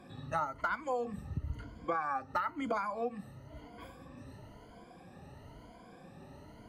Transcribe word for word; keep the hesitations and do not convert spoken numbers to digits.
à, tám ôm và tám mươi ba ôm.